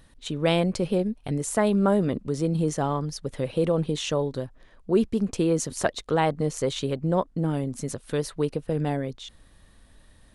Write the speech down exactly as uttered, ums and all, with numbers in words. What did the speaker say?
She ran to him, and the same moment was in his arms, with her head on his shoulder, weeping tears of such gladness as she had not known since the first week of her marriage.